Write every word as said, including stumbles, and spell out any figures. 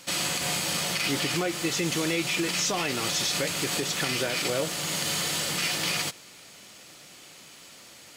You could make this into an edge-lit sign, I suspect, if this comes out well.